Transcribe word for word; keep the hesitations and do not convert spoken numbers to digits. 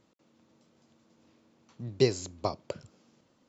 без баб